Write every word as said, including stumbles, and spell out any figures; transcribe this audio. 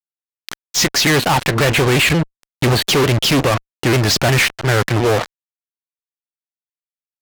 Six years after graduation, he was killed in Cuba during the Spanish-American War.